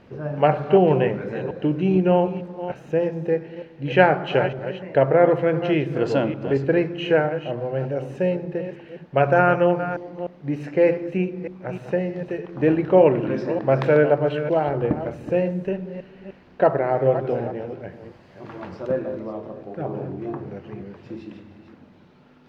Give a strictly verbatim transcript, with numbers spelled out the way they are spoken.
Martone, Tudino, assente, Di Ciaccia, Capraro Francesco, presente. Petreccia, al momento assente, Matano, Dischetti, assente, Dellicolli, Mazzarella Pasquale, assente, Capraro Antonio. Mazzarella arriva tra poco. No, sì, sì, sì.